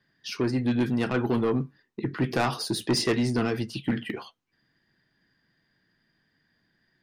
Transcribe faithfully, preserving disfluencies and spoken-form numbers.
choisit de devenir agronome et plus tard se spécialise dans la viticulture.